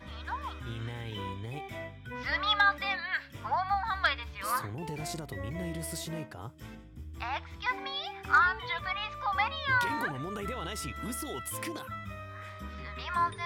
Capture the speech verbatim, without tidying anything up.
いないいない。すみません、訪問販売ですよ。その出だしだとみんな許すしないか？ Excuse me? I'm Japanese comedian。言語の問題ではないし、嘘をつくな。すみません。